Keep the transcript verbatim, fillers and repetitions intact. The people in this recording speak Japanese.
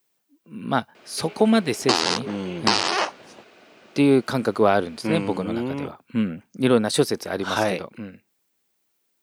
ま、そこまでせずに、うん。うん、っていう感覚はあるんですね、僕の中では。うん。いろんな諸説ありますはい。けど。うん。